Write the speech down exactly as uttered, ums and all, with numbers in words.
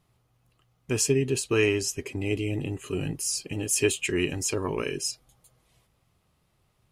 The city displays the Canadian influence in its history in several ways.